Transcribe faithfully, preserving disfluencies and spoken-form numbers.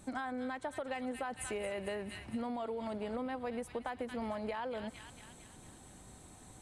În această organizație de numărul unu din lume voi disputa titlul mondial în